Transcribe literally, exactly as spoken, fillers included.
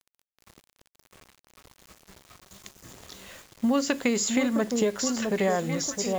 музыка из фильма текст реальность